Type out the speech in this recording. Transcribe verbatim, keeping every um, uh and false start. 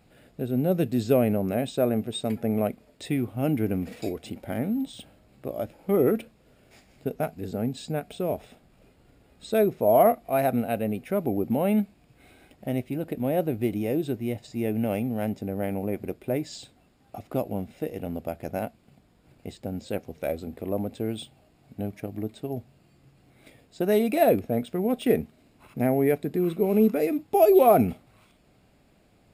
There's another design on there selling for something like two hundred and forty pounds, but I've heard that that design snaps off. So far I haven't had any trouble with mine, and if you look at my other videos of the F C oh nine ranting around all over the place, I've got one fitted on the back of that. It's done several thousand kilometers, no trouble at all. So there you go, thanks for watching. Now all you have to do is go on eBay and buy one.